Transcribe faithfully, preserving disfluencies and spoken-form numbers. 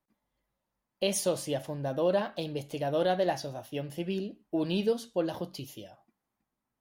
Es socia fundadora e investigadora de la asociación civil Unidos por la Justicia.